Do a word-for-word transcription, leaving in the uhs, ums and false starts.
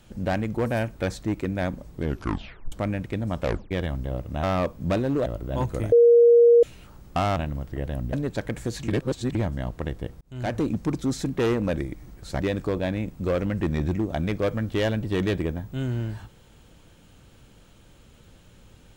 దానికి కూడా ట్రస్టీ కింద రెస్పాండెంట్ కింద మా తౌటి గారే ఉండేవారు. బల్లలు దానికి కూడా రాణమూర్తి గారే ఉండే అన్ని చక్కటి ఫెసిలిటీ మేము అప్పుడైతే. అయితే ఇప్పుడు చూస్తుంటే మరి సరి అనుకో కానీ గవర్నమెంట్ నిధులు అన్ని గవర్నమెంట్ చేయాలంటే చేయలేదు కదా.